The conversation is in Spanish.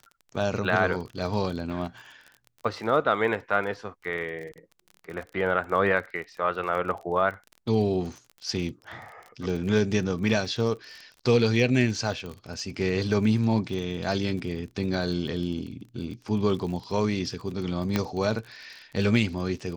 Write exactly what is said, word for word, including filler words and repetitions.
Va a romper las Claro. bo- las bolas nomás. O si no, también están esos que, que les piden a las novias que se vayan a verlos jugar. Uf, sí, lo, lo entiendo. Mira, yo todos los viernes ensayo, así que es lo mismo que alguien que tenga el, el- el fútbol como hobby y se junta con los amigos a jugar, es lo mismo, ¿viste?